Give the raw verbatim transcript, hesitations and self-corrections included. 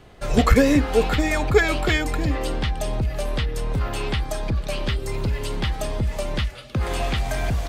Okay, okay, okay, okay, okay.